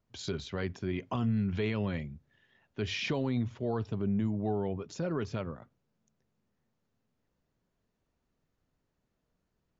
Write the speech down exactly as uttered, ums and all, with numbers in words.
right? To the unveiling, the showing forth of a new world, et cetera, et cetera.